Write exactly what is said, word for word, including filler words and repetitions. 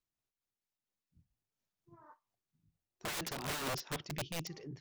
The metal ions have to be heated into